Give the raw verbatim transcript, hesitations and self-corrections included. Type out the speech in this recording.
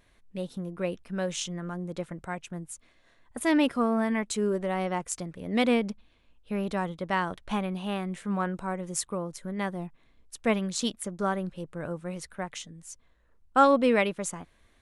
making a great commotion among the different parchments. A semicolon or two that I have accidentally omitted. Here he darted about, pen in hand, from one part of the scroll to another, spreading sheets of blotting paper over his corrections. All will be ready for sign.